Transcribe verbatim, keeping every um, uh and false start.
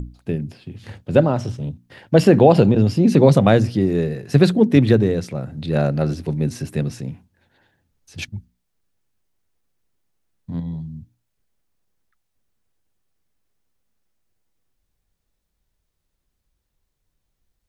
Entendi. Mas é massa, assim. Mas você gosta mesmo assim? Você gosta mais do que. Você fez quanto tempo de A D S lá? De análise de desenvolvimento de sistema, assim? Você... chegou- Hum,